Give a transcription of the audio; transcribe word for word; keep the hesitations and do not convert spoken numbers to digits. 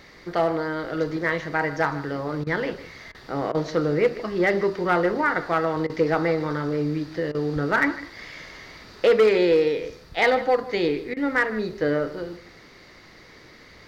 nonton lebih par exemple on y allait euh, on se levait rien que pour aller voir quoi. Alors on était gamins, on avait huit ou neuf ans, et bien elle portait une marmite